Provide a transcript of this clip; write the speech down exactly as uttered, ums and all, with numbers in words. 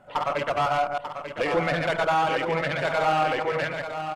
حقيقة لا يكون مهنتك كذا، لا يكون مهنتك كذا، لا يكون مهنتك كذا.